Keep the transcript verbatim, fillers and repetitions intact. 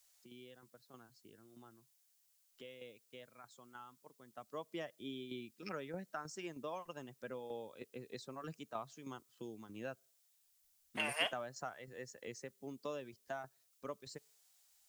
sí eran personas, sí eran humanos, que, que razonaban por cuenta propia y claro, ellos estaban siguiendo órdenes, pero eso no les quitaba su, ima- su humanidad, no les quitaba esa, ese, ese punto de vista propio, ese